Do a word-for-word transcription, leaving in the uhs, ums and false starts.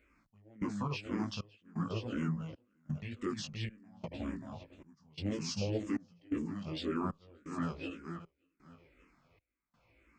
The first contest we were just in, the defense was playing out. It was no small thing to lose as they were fast.